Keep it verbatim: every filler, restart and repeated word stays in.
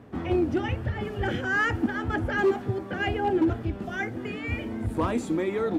Enjoy tayong lahat! Sama-sama po tayo na makiparty! Vice Mayor